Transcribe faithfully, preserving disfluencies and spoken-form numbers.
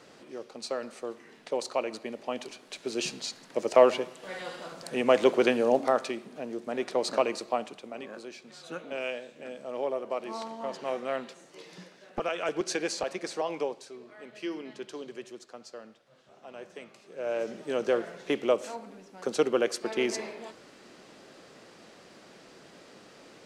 your concern for close colleagues being appointed to positions of authority. You might look within your own party, and you have many close colleagues appointed to many yeah. positions, uh, uh, and a whole lot of bodies across Northern Ireland. But I, I would say this: I think it's wrong, though, to impugn the two individuals concerned. And I think um, you know they're people of considerable expertise.